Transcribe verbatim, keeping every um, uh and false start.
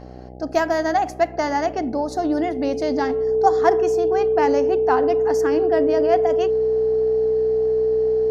तो क्या करा जा रहा है, एक्सपेक्ट करा जा रहा है कि दो सौ यूनिट्स बेचे जाएं। तो हर किसी को एक पहले ही टारगेट असाइन कर दिया गया ताकि